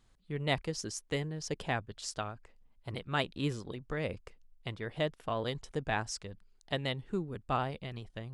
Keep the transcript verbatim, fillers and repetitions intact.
Your neck is as thin as a cabbage stalk, and it might easily break, and your head fall into the basket, and then who would buy anything?